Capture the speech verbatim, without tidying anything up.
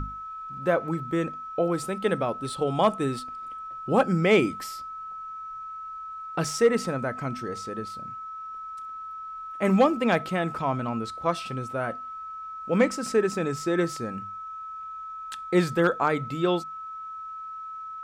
that we've been always thinking about this whole month is, what makes a citizen of that country a citizen? And one thing I can comment on this question is that what makes a citizen a citizen is their ideals